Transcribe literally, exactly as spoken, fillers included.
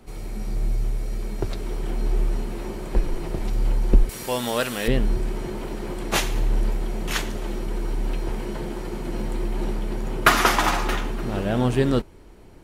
Puedo moverme bien. Vale, vamos viendo.